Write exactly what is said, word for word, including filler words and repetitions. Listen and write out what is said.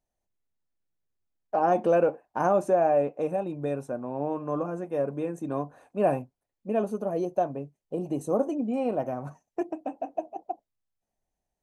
Ah, claro. Ah, o sea, e- es a la inversa, no, no los hace quedar bien, sino, mira, ve, mira los otros ahí están, ve, el desorden que tienen en la cama.